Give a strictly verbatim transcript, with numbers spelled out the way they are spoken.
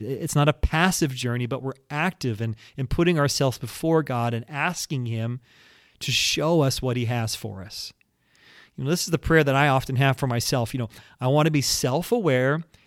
It's not a passive journey, but we're active in, in putting ourselves before God and asking Him to show us what He has for us. You know, this is the prayer that I often have for myself. You know, I want to be self-aware